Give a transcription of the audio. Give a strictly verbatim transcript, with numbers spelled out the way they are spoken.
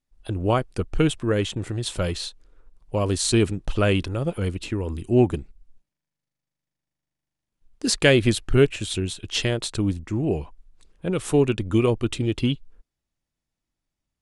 and wiped the perspiration from his face, while his servant played another overture on the organ. This gave his purchasers a chance to withdraw, and afforded a good opportunity